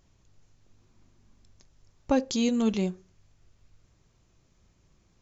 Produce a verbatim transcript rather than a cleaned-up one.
покинули